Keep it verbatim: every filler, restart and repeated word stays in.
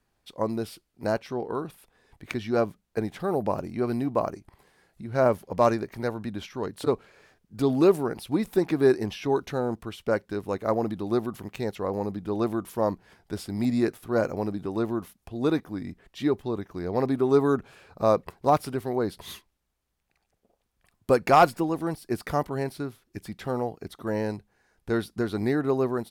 on this natural earth, because you have an eternal body. You have a new body. You have a body that can never be destroyed. So deliverance, we think of it in short-term perspective, like I want to be delivered from cancer. I want to be delivered from this immediate threat. I want to be delivered politically, geopolitically. I want to be delivered uh, lots of different ways. But God's deliverance is comprehensive. It's eternal. It's grand. There's there's a near deliverance.